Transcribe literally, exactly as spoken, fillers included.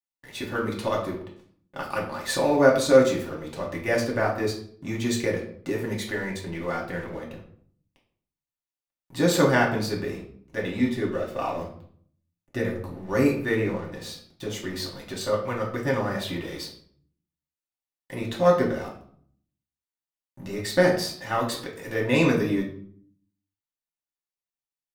You've heard me talk to on my solo episodes, you've heard me talk to guests about this. You just get a different experience when you go out there in the winter. Just so happens to be that a YouTuber I follow did a great video on this just recently, just so within the last few days. And he talked about the expense, how exp- the name of the